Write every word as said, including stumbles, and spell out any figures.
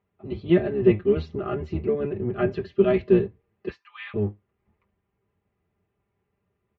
Wir haben hier eine der größten Ansiedlungen im Einzugsbereich de, des Duero.